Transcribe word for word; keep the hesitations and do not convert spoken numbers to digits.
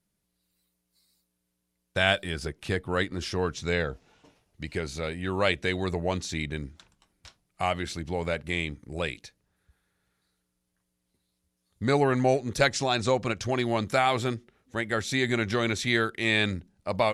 That is a kick right in the shorts there, because uh, you're right. They were the one seed and obviously blow that game late. Miller and Moulton text lines open at twenty-one thousand. Frank Garcia going to join us here in about